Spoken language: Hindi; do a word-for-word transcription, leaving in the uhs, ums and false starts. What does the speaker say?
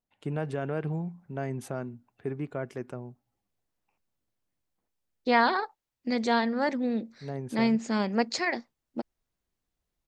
कि ना जानवर हूँ ना इंसान, फिर भी काट लेता हूँ। क्या? न जानवर हूं ना ना इंसान। इंसान। मच्छर।